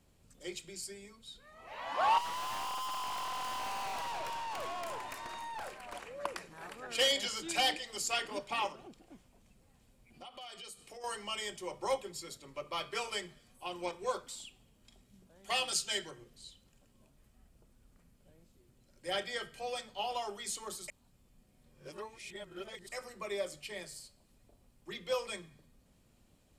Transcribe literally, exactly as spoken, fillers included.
H B C Us? Change is attacking the cycle of poverty. Not by just pouring money into a broken system, but by building on what works. Promise neighborhoods. The idea of pulling all our resources. Everybody has a chance. Rebuilding